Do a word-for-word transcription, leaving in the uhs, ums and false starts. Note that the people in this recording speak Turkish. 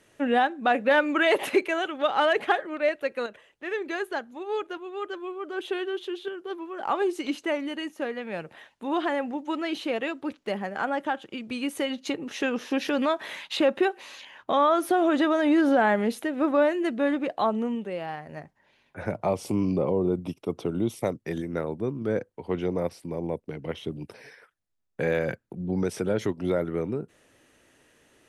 Ren, bak Ren buraya takılır, bu anakart buraya takılır. Dedim göster. Bu burada, bu burada, bu burada, şöyle, şu şurada, bu burada. Ama hiç işlevleri söylemiyorum. Bu hani bu buna işe yarıyor. Bitti. Hani anakart bilgisayar için şu şu şunu şey yapıyor. Ondan sonra hoca bana yüz vermişti ve benim de böyle bir anımdı yani. Aslında orada diktatörlüğü sen eline aldın ve hocana aslında anlatmaya başladın. Ee, bu mesela çok güzel bir anı.